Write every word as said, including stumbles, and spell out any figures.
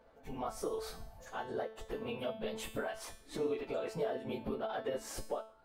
muscles, unlike the main bench press. Sungguh itu teorisnya admin pun ada spot